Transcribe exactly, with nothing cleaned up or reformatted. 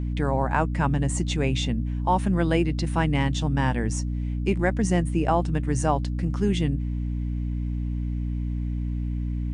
or outcome in a situation, often related to financial matters. It represents the ultimate result, conclusion,